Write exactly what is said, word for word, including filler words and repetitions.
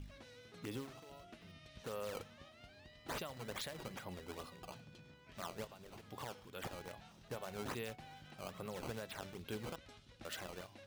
也就是说的项目的筛选成本就会很高啊，要把那种不靠谱的筛掉，要把那些呃可能我现在产品对不上的筛掉，